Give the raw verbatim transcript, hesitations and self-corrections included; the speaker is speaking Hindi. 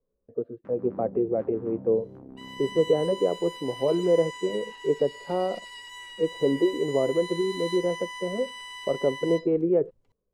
कुछ उस तरह की पार्टीज़ वार्टीज़ हुई तो इसमें क्या है ना कि आप उस माहौल में रह के एक अच्छा एक हेल्दी एनवायरनमेंट भी में भी रह सकते हैं और कंपनी के लिए